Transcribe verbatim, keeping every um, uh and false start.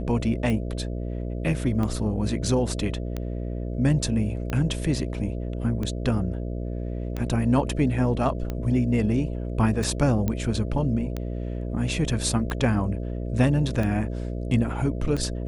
body ached. Every muscle was exhausted. Mentally and physically, I was done. Had I not been held up, willy-nilly, by the spell which was upon me, I should have sunk down, then and there, in a hopeless